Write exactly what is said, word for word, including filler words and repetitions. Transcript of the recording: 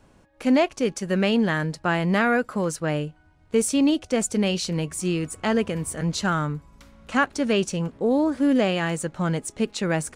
Connected to the mainland by a narrow causeway, this unique destination exudes elegance and charm, captivating all who lay eyes upon its picturesque